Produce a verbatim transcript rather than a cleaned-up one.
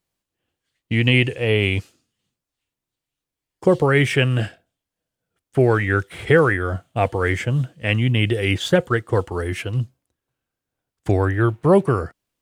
You need a corporation for your carrier operation, and you need a separate corporation for your broker